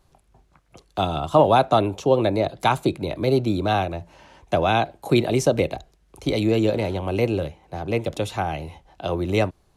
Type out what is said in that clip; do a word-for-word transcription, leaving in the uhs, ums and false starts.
เอ่อเขาบอกว่าตอนช่วงนั้นเนี่ยกราฟิกเนี่ยไม่ได้ดีมากนะแต่ว่าควีนอลิซาเบธอ่ะที่อายุเยอะๆเนี่ยยังมาเล่นเลยนะครับเล่นกับเจ้าชายเออวิลเลียม